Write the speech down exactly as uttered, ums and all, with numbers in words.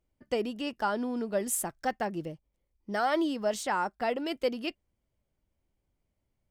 ತೆರಿಗೆ ಕಾನೂನುಗಳ್ ಸಖತ್ತಾಗಿವೆ! ನಾನ್ ಈ ವರ್ಷ ಕಡ್ಮೆ ತೆರಿಗೆ